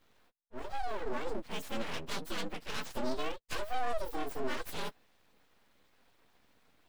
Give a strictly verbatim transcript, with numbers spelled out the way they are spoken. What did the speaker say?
Whether you're a morning person or a bedtime procrastinator, everyone deserves a matcha.